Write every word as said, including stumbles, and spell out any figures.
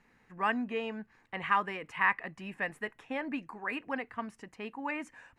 run game and how they attack a defense that can be great when it comes to takeaways,